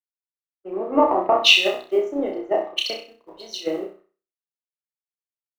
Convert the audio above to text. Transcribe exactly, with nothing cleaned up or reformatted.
Les mouvements en peinture désignent des approches technico-visuelles